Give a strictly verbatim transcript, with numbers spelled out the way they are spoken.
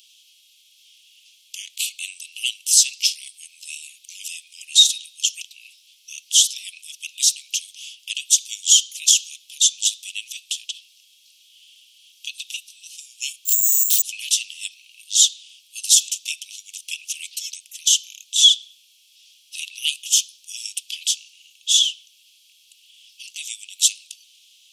Back in the ninth century, when the Ave Maris was written, that's the hymn we've been listening to, I don't suppose crossword puzzles have been invented. But the people who wrote Latin hymns were the sort of people who would have been very good at crosswords. They liked word patterns. I'll give you an example.